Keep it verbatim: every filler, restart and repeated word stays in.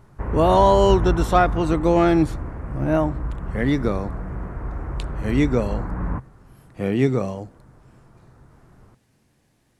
Well, the disciples are going, well, here you go. Here you go. Here you go.